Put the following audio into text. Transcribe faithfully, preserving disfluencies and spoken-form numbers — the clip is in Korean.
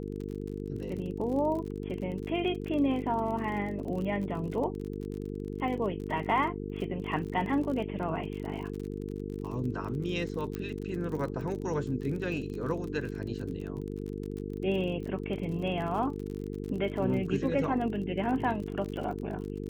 네. 그리고 지금 필리핀에서 한 오 년 정도 살고 있다가 지금 잠깐 한국에 들어와 있어요. 아, 그럼 남미에서 필리핀으로 갔다 한국으로 가시면 굉장히 여러 군데를 다니셨네요. 네, 그렇게 됐네요. 근데 저는 그 미국에 중에서... 사는 분들이 항상 부럽더라고요.